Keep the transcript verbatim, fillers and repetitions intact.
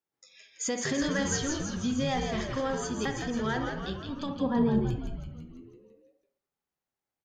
Cette rénovation visait à faire coïncider patrimoine et contemporanéité.